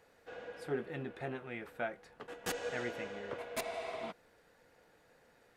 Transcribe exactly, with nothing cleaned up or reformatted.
sort of independently affect everything here.